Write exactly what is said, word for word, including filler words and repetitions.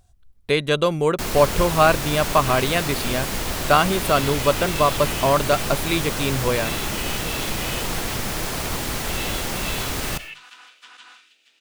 ਤੇ ਜਦੋਂ ਮੁੜ ਪੌਠੋਹਾਰ ਦੀਆਂ ਪਹਾੜੀਆਂ ਦਿਸੀਆਂ, ਤਾਂ ਹੀ ਸਾਨੂੰ ਵਤਨ ਵਾਪਸ ਆਉਣ ਦਾ ਅਸਲੀ ਯਕੀਨ ਹੋਇਆ.